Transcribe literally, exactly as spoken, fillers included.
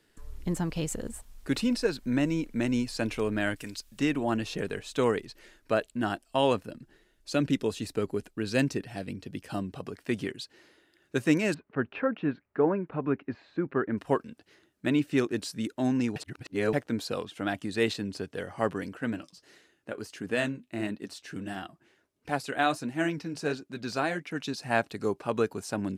in some cases. Coutinho says many, many Central Americans did want to share their stories, but not all of them. Some people she spoke with resented having to become public figures. The thing is, for churches, going public is super important. Many feel it's the only way to protect themselves from accusations that they're harboring criminals. That was true then, and it's true now. Pastor Allison Harrington says the desire churches have to go public with someone's